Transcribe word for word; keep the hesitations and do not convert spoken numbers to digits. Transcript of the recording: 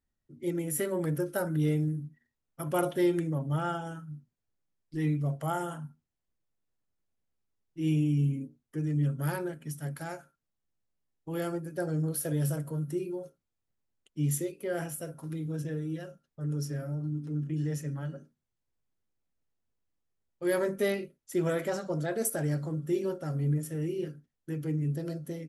En ese momento también, aparte de mi mamá, de mi papá y pues, de mi hermana que está acá, obviamente también me gustaría estar contigo y sé que vas a estar conmigo ese día cuando sea un, un fin de semana. Obviamente, si fuera el caso contrario, estaría contigo también ese día, independientemente